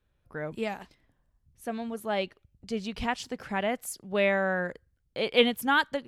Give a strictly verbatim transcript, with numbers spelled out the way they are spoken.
group. Yeah. Someone was like, did you catch the credits where, it, and it's not the,